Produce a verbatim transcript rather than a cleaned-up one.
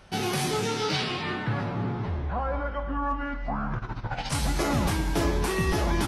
High like a pyramid.